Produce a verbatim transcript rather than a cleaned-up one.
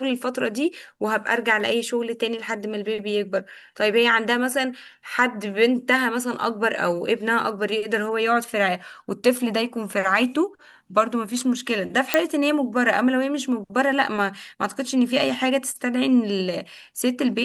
طول الفترة دي وهبقى ارجع لأي شغل تاني لحد ما البيبي يكبر. طيب هي عندها مثلا حد بنتها مثلا اكبر او ابنها اكبر يقدر هو يقعد في رعاية والطفل ده يكون في رعايته، برضو ما فيش مشكلة. ده في حالة ان هي مجبرة. اما لو هي مش مجبرة لا، ما ما اعتقدش ان في اي حاجة تستدعي ان ال- ست البيت